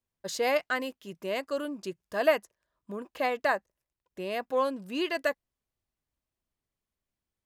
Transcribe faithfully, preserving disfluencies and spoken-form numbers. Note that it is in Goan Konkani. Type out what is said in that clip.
कशेय आनी कितेंय करून जिखतलेच म्हूण खेळटात तें पळोवन वीट येता.